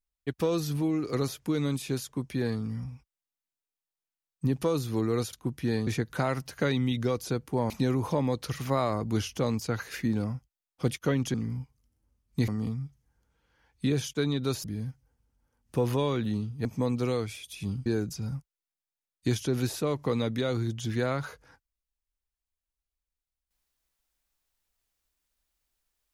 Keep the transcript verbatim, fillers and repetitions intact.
Nie pozwól rozpłynąć się skupieniu. Nie pozwól rozkupieniu się kartka i migoce płon. Nieruchomo trwa błyszcząca chwila, choć kończy niech mień. Jeszcze nie do siebie, powoli, jak mądrości, wiedza. Jeszcze wysoko na białych drzwiach